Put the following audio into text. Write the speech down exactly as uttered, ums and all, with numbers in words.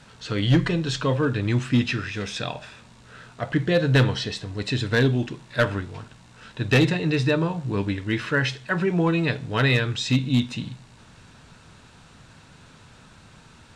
so you can discover the new features yourself. I prepared a demo system which is available to everyone. The data in this demo will be refreshed every morning at one A M C E T.